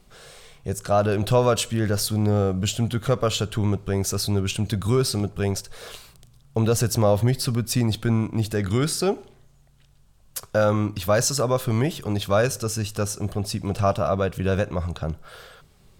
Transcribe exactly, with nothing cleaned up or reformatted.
jetzt gerade im Torwartspiel, dass du eine bestimmte Körperstatur mitbringst, dass du eine bestimmte Größe mitbringst. Um das jetzt mal auf mich zu beziehen, ich bin nicht der Größte. Ähm, ich weiß das aber für mich und ich weiß, dass ich das im Prinzip mit harter Arbeit wieder wettmachen kann.